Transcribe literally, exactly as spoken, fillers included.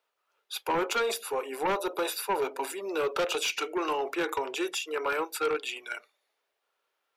Społeczeństwo i władze państwowe powinny otaczać szczególną opieką dzieci nie mające rodziny